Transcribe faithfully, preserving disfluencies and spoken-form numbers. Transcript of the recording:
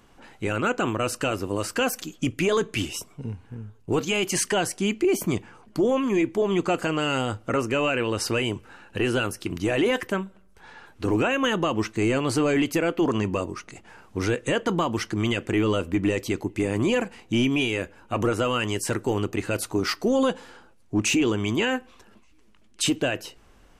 И она там рассказывала сказки и пела песни. Угу. Вот я эти сказки и песни помню, и помню, как она разговаривала своим рязанским диалектом. Другая моя бабушка, я ее называю литературной бабушкой, уже эта бабушка меня привела в библиотеку «Пионер», и, имея образование церковно-приходской школы, учила меня читать